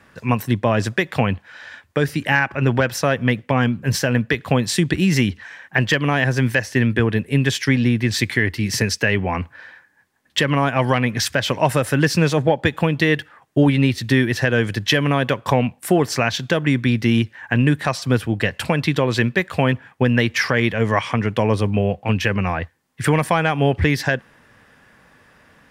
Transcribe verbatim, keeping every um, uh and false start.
monthly buys of Bitcoin. Both the app and the website make buying and selling Bitcoin super easy, and Gemini has invested in building industry-leading security since day one. Gemini are running a special offer for listeners of What Bitcoin Did. All you need to do is head over to gemini.com forward slash WBD, and new customers will get twenty dollars in Bitcoin when they trade over one hundred dollars or more on Gemini. If you want to find out more, please head